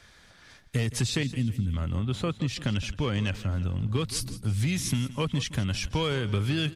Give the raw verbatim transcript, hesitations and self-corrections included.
Es steht in von dem anderen. Das hat nicht keine Spur in der Veränderung. Gottes Wissen hat nicht keine Spur bewirkt